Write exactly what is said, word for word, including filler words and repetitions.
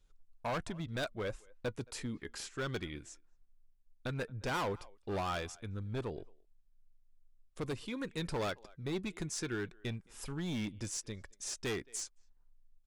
are to be met with at the two extremities, and that doubt lies in the middle. For the human intellect may be considered in three distinct states: